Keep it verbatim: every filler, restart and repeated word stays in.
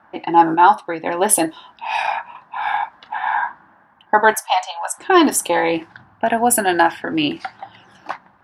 and I'm a mouth breather. Listen. Herbert's panting was kind of scary, but it wasn't enough for me.